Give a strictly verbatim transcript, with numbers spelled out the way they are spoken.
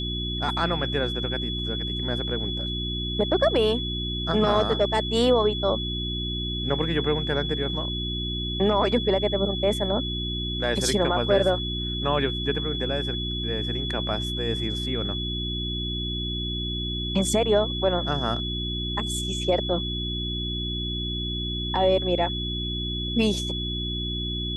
Ah, ah, no, mentiras, te toca a ti, te toca a ti. ¿Qué me hace preguntas? ¿Me toca a mí? Ajá. No, te toca a ti, bobito. No, porque yo pregunté la anterior, ¿no? No, yo fui la que te pregunté eso, ¿no? La de ser si incapaz no me acuerdo. De decir... No, yo, yo te pregunté la de ser, de ser incapaz de decir sí o no. ¿En serio? Bueno. Ajá. Ah, sí, cierto. A ver, mira. Uy,